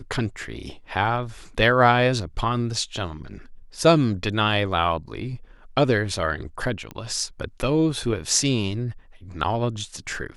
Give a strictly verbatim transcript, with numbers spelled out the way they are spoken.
the country have their eyes upon this gentleman. Some deny loudly, others are incredulous, but those who have seen acknowledge the truth.